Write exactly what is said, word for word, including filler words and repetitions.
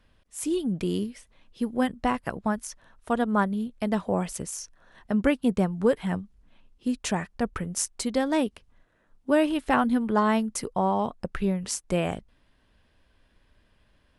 Seeing this, he went back at once for the money and the horses, and bringing them with him, he tracked the prince to the lake, where he found him lying to all appearance dead.